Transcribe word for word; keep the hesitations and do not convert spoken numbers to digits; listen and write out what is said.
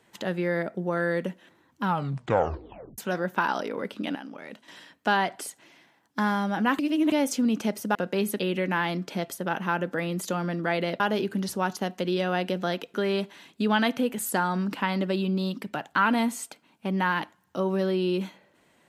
of your Word, um, whatever file you're working in on Word. But um, I'm not giving you guys too many tips about, but basically eight or nine tips about how to brainstorm and write it. About it, you can just watch that video I give. Like, you want to take some kind of a unique but honest and not overly